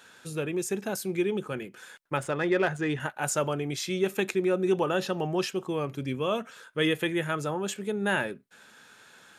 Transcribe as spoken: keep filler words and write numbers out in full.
داریم یه سری تصمیم گیری میکنیم، مثلا یه لحظه عصبانی میشی یه فکری میاد میگه بلندشم با مش بکوبم تو دیوار و یه فکری همزمان باش میگه نه